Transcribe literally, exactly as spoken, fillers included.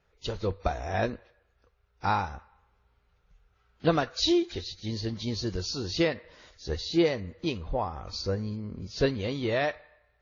叫做本啊。那么机就是今生今世的视线，是现应化生生言也。